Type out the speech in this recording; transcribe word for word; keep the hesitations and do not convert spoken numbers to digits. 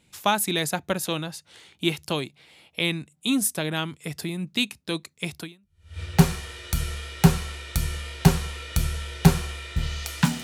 fácil a esas personas y estoy en Instagram, estoy en TikTok, estoy en...